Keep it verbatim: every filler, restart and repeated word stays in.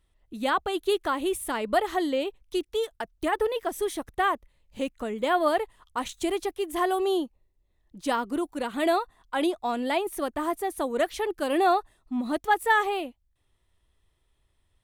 यापैकी काही सायबर हल्ले किती अत्याधुनिक असू शकतात हे कळल्यावर आश्चर्यचकित झालो मी. जागरूक राहणं आणि ऑनलाइन स्वतःचं संरक्षण करणं महत्त्वाचं आहे.